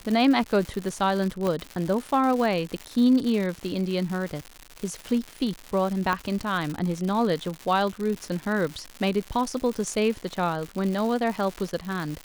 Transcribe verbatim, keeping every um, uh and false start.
The name echoed through the silent wood, and though far away, the keen ear of the Indian heard it. His fleet feet brought him back in time, and his knowledge of wild roots and herbs made it possible to save the child when no other help was at hand.